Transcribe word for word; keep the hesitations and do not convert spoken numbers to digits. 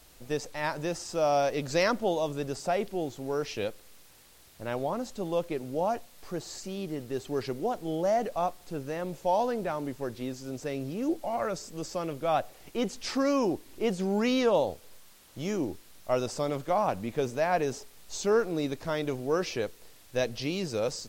this, uh, this uh, example of the disciples' worship, and I want us to look at what preceded this worship, what led up to them falling down before Jesus and saying, "You are a, the Son of God. It's true. It's real. You are the Son of God," because that is certainly the kind of worship that Jesus